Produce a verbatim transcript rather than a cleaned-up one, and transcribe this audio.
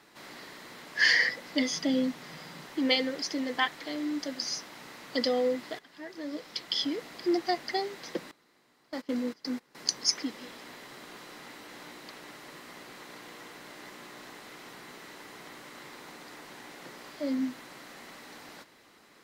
Yesterday, you may have noticed in the background there was a doll that apparently looked cute in the background. I've removed them. It's creepy. Um,